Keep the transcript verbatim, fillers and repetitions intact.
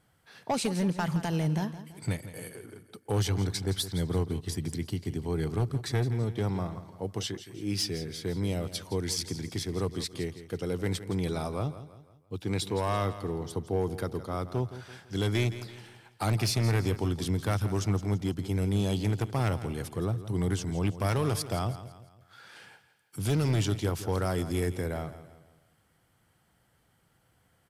Όχι ότι δεν υπάρχουν ταλέντα. Ναι, ε, όσοι έχουν ταξιδέψει στην Ευρώπη και στην κεντρική και τη βόρεια Ευρώπη, ξέρουμε ότι άμα όπως είσαι σε μία από τις χώρες της κεντρικής Ευρώπης και καταλαβαίνεις που είναι η Ελλάδα, ότι είναι στο άκρο, στο πόδι κάτω-κάτω, δηλαδή. Αν και σήμερα διαπολιτισμικά θα μπορούσαμε να πούμε ότι η επικοινωνία γίνεται πάρα πολύ εύκολα, το γνωρίζουμε όλοι. Παρ' όλα αυτά, δεν νομίζω ότι αφορά ιδιαίτερα